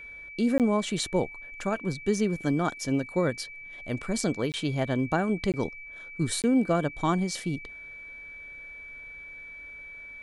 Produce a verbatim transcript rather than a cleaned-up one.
Even while she spoke, Trot was busy with the knots in the cords, and presently she had unbound Tiggle, who soon got upon his feet.